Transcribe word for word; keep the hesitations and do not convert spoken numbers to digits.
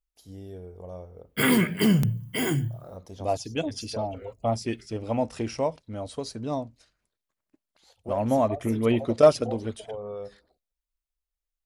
qui est euh, voilà, euh, intelligence Bah, c'est bien, artificielle, et cetera. Tu six cents. vois. Enfin, c'est c'est vraiment très short, mais en soi, c'est bien, hein. Ouais, Normalement, c'est avec le c'est loyer trop que tu as, ça intéressant, je devrait te trouve. faire. euh,